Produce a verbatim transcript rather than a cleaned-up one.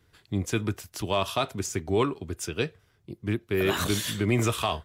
נמצאת בצורה אחת, בסגול או בצרה, במין זכר.